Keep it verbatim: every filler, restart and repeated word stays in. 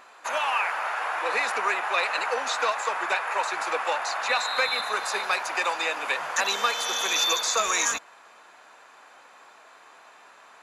Well, here's the replay, and it all starts off with that cross into the box, just begging for a teammate to get on the end of it, and he makes the finish look so easy.